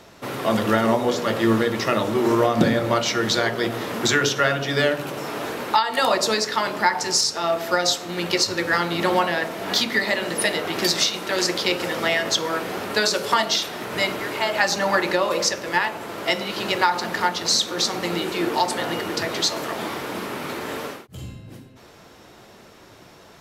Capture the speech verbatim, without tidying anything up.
on the ground, almost like you were maybe trying to lure Ronda in. I'm not sure exactly. Was there a strategy there? Uh, no, it's always common practice uh, for us when we get to the ground. You don't want to keep your head undefended, because if she throws a kick and it lands, or throws a punch, then your head has nowhere to go except the mat, and then you can get knocked unconscious for something that you ultimately can protect yourself from.